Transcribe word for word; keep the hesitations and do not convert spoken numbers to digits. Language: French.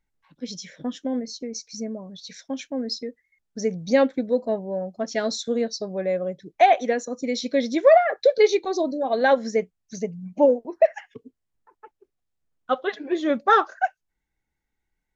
Après, j'ai dit: «Franchement, monsieur, excusez-moi», hein, je dis: «Franchement, monsieur, vous êtes bien plus beau quand vous quand il y a un sourire sur vos lèvres et tout». Eh! Il a sorti les chicots, j'ai dit: «Voilà, toutes les chicots sont dehors. Là, vous êtes vous êtes beau». Après, je me je pars.